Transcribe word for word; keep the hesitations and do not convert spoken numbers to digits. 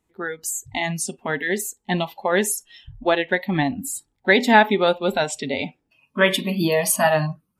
groups and supporters, and of course, what it recommends. Great to have you both with us today. Great to be here, Sarah.